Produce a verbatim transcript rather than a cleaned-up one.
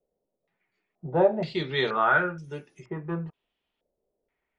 Then he realized that he had been